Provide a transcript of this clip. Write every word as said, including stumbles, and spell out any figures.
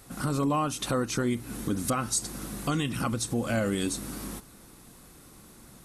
has a large territory with vast, uninhabitable areas